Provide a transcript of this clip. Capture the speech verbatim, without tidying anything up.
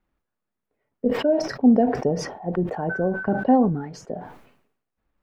The first conductors had the title Kapellmeister.